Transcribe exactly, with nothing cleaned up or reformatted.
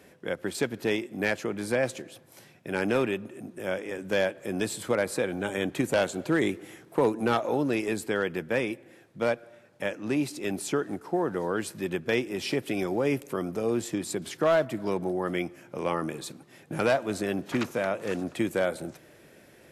uh, precipitate natural disasters. And I noted uh, that, and this is what I said in, in two thousand three, quote, not only is there a debate, but at least in certain corridors, the debate is shifting away from those who subscribe to global warming alarmism. Now, that was in two thousand.